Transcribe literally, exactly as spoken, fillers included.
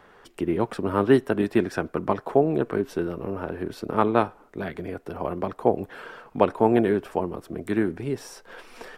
det också. Men han ritade ju till exempel balkonger på utsidan av de här husen. Alla lägenheter har en balkong. Och balkongen är utformad som en gruvhiss.